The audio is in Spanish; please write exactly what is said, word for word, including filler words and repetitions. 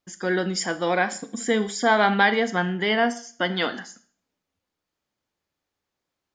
colonizadoras se usaban varias banderas españolas.